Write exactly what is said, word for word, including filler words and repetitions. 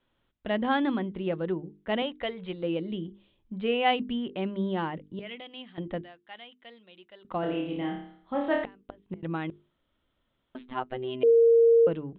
ಪ್ರಧಾನಮಂತ್ರಿಯವರು ಕರೈಕಲ್ ಜಿಲ್ಲೆಯಲ್ಲಿ ಜೆಐಪಿಎಂಇಆರ್ ಎರಡನೇ ಹಂತದ ಕರೈಕಲ್ ಮೆಡಿಕಲ್ ಕಾಲೇಜಿನ ಹೊಸ ಕ್ಯಾಂಪಸ್ ನಿರ್ಮಾಣ ಸ್ಥಾಪನೆ ನೆರವೇರಿಸುವರು.